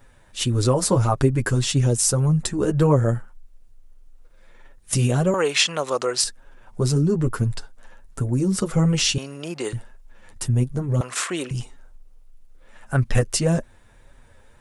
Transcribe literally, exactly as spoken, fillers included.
She was also happy because she had someone to adore her. The adoration of others was a lubricant the wheels of her machine needed to make them run freely. And Petya